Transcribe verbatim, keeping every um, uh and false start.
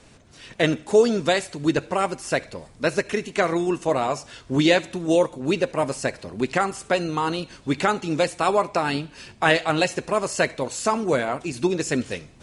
and co-invest with the private sector. That's a critical rule for us. We have to work with the private sector. We can't spend money, we can't invest our time uh, unless the private sector somewhere is doing the same thing.